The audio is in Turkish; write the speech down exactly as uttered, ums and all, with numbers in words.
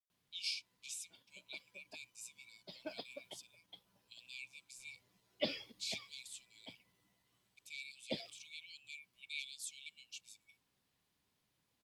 İş, bizim problemlerden sigara kullanıyor mesela. Onlar da bize Çin versiyonu yani. Bir tane özel türler onlar. Bunu hala söylememiş bizimle.